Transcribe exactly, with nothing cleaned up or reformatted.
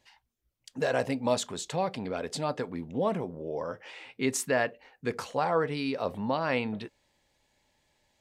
that I think Musk was talking about. It's not that we want a war, it's that the clarity of mind